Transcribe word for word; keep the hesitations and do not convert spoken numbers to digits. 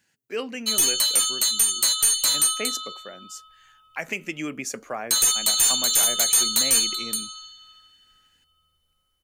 building your list of reviews and Facebook friends. I think that you would be surprised to find out how much I've actually made in